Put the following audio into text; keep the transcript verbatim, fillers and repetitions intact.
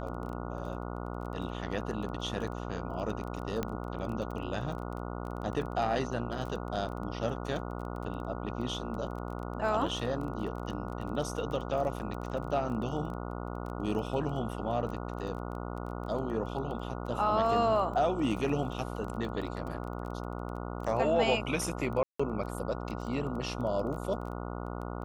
الحاجات اللي بتشارك في معارض الكتاب والكلام ده كلها هتبقى عايزة انها تبقى مشاركة في الابليكيشن ده اه علشان ي... ال- الناس تقدر تعرف ان الكتاب ده عندهم ويروحوا لهم في معرض الكتاب او يروحوا لهم حتى في اماكنهم اه او يجي لهم حتى دليفري كمان. فهو فهماك. بابليستي برضه المكتبات كتير مش معروفة